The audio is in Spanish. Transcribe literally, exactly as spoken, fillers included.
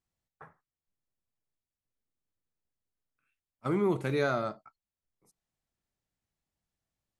A mí me gustaría,